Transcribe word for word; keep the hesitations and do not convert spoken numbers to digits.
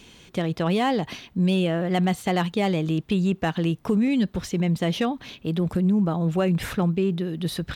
territoriale, mais euh, la masse salariale, elle est payée par les communes pour ces mêmes agents. Et donc, nous, bah, on voit une flambée de, de ce prix.